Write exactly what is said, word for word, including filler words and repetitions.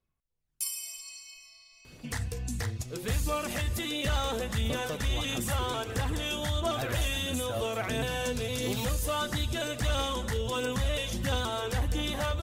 في فرحتي يا هدية الميزان أهلي وربعي نظر عيني ومن صادق القلب والوجدان أهديها